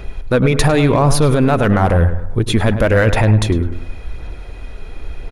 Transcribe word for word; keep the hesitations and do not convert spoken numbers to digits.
Let me tell you also of another matter, which you had better attend to.